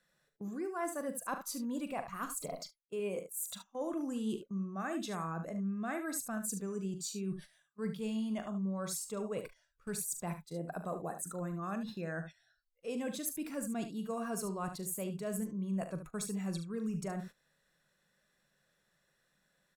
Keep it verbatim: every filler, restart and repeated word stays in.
realize that it's up to me to get past it. It's totally my job and my responsibility to regain a more stoic perspective about what's going on here. You know, just because my ego has a lot to say doesn't mean that the person has really done